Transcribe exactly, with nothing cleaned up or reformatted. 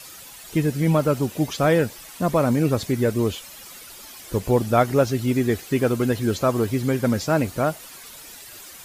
και τα τμήματα του Cook Stire να παραμείνουν στα σπίτια τους. Το Port Douglas έχει ήδη δεχτεί εκατόν πενήντα χιλιοστά βροχής μέχρι τα μεσάνυχτα